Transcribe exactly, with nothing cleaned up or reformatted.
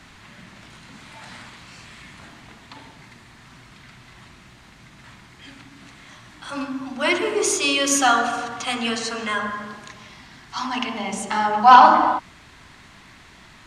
Um, where do you see yourself ten years from now? Oh my goodness. Um, well,